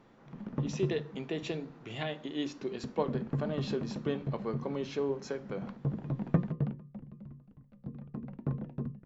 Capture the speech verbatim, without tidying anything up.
He said the intention behind it is to exploit the financial discipline of a commercial sector.